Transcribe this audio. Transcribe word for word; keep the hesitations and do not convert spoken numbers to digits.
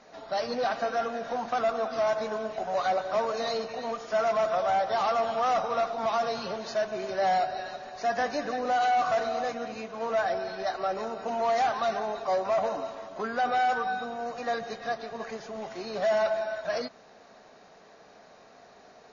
فإن اعتزلوكم فلم يقاتلوكم وألقوا إليكم السلم فما جعل الله لكم عليهم سبيلا ستجدون آخرين يريدون أن يأمنوكم ويأمنوا قومهم كلما ردوا إلى الفتنة أركسوا فيها فإن